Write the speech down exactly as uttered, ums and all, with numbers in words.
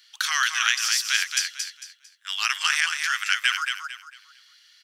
car that I suspect. And a lot of them I haven't driven. I've never, never, never, never.